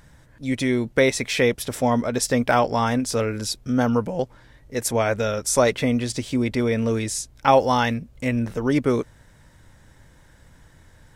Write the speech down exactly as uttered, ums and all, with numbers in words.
You do basic shapes to form a distinct outline so that it is memorable. It's why the slight changes to Huey, Dewey, and Louie's outline in the reboot